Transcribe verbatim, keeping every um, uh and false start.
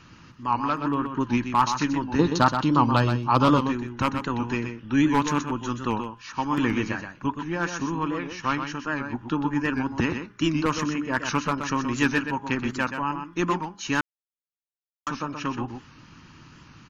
মামলাগুলোর প্রতি পাঁচটির মধ্যে চারটি মামলায় আদালতে উত্থাপিত হতে দুই বছর পর্যন্ত সময় লেগে যায়। প্রক্রিয়া শুরু হলে সহিংসতায় ভুক্তভোগীদের মধ্যে তিন দশমিক এক শতাংশ নিজেদের পক্ষে বিচার পান এবং ছিয়ানব্বই শতাংশ